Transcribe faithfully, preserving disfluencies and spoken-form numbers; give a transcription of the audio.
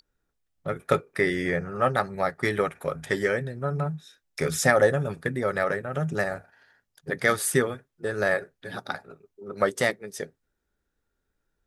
Nó cực kỳ, nó nằm ngoài quy luật của thế giới, nên nó nó kiểu sao đấy, nó là một cái điều nào đấy nó rất là là cao siêu ấy. Nên là mấy trang nên sự